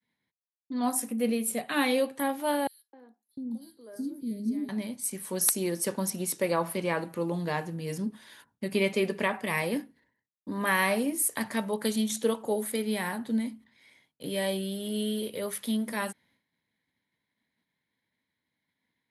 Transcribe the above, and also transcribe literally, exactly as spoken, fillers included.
Nossa, que delícia. Ah, eu tava com um plano de viajar, né? Se fosse, se eu conseguisse pegar o feriado prolongado mesmo, eu queria ter ido pra praia, mas acabou que a gente trocou o feriado, né? E aí eu fiquei em casa.